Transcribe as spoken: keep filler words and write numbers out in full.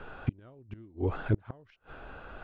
we now do, and how